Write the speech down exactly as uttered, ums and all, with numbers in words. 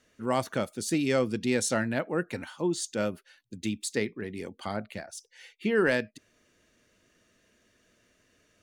Rothkopf, the C E O of the D S R Network and host of the Deep State Radio podcast. Here at